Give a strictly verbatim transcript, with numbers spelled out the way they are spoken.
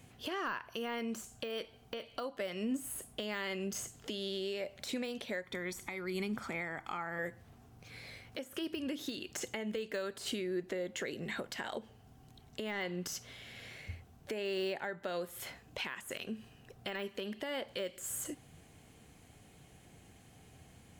Yeah, and it it opens, and the two main characters, Irene and Claire, are escaping the heat, and they go to the Drayton Hotel, and they are both passing. And I think that it's